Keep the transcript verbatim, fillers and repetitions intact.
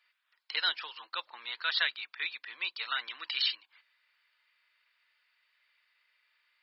대단 초종 급고 메가샤기 벽이 벽에 계란 니무 대신